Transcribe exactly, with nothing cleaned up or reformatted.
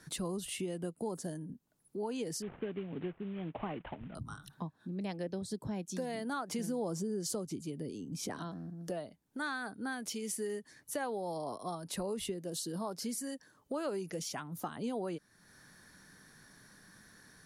求学的过程，我也是设定我就是念会统的嘛。哦，你们两个都是会计。对，那其实我是受姐姐的影响。嗯，对。那那其实在我呃求学的时候，其实我有一个想法，因为我也